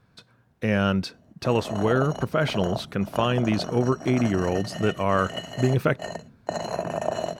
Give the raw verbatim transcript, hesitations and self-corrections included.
and tell us where professionals can find these over eighty-year-olds that are being affected.